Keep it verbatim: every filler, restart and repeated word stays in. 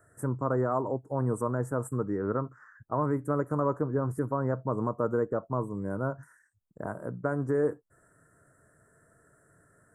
Şimdi parayı al on yıl sonra yaşarsın da diyebilirim. Ama büyük ihtimalle kana bakamayacağım için falan yapmazdım. Hatta direkt yapmazdım yani. Yani bence